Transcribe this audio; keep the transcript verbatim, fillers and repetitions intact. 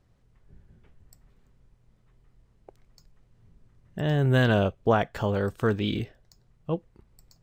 And then a black color for the, oh,